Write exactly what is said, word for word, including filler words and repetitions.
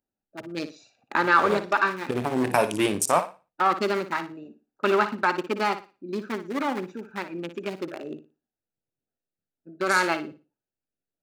طب ماشي، أنا هاقول لك بقى أنا كده إحنا متعادلين صح؟ آه، كده متعادلين، كل واحد بعد كده ليه فزورة ونشوف ه النتيجة هتبقى إيه. الدور عليّا.